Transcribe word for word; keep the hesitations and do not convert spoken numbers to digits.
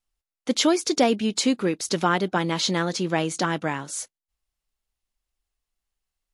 The choice to debut two groups divided by nationality raised eyebrows.